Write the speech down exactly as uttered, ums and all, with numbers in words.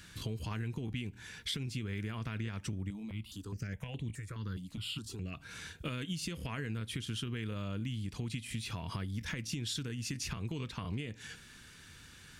从华人诟病升级为连澳大利亚主流媒体都在高度聚焦的一个事情了。呃，一些华人呢，确实是为了利益投机取巧哈，仪态尽失的一些抢购的场面。